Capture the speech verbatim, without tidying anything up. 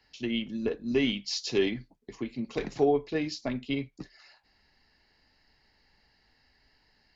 actually leads to, if we can click forward please, thank you.